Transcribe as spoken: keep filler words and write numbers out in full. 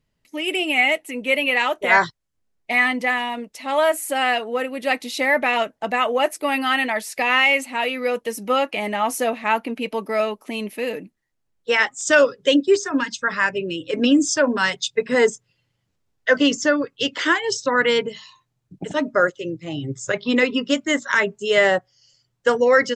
completing it and getting it out there. Yeah. And um, tell us, uh, what would you like to share about, about what's going on in our skies, how you wrote this book, and also how can people grow clean food? Yeah, so thank you so much for having me. It means so much because, okay, so it kind of started, it's like birthing pains. Like, you know, you get this idea, the Lord just